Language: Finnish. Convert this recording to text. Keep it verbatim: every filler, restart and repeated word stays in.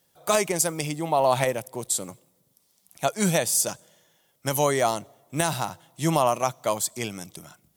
kaiken sen, mihin Jumala on heidät kutsunut. Ja yhdessä me voidaan nähdä Jumalan rakkaus ilmentymään.